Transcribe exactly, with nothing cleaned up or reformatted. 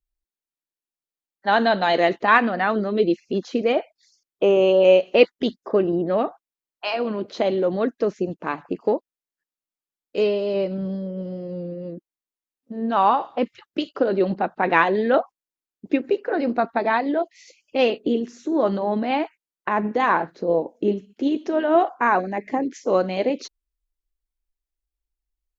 No, no, no, in realtà non ha un nome difficile, e- è piccolino, è un uccello molto simpatico e mm, no, è più piccolo di un pappagallo, più piccolo di un pappagallo e il suo nome ha dato il titolo a una canzone recente